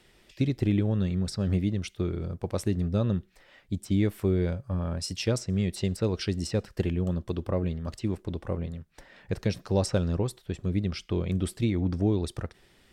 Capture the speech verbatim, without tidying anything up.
четыре триллиона, и мы с вами видим, что по последним данным и ти эф сейчас имеют семь целых шесть десятых триллиона под управлением, активов под управлением. Это, конечно, колоссальный рост, то есть мы видим, что индустрия удвоилась практически.